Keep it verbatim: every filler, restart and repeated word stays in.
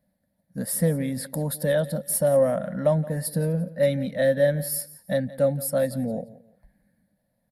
The series co-starred Sarah Lancaster, Amy Adams, and Tom Sizemore.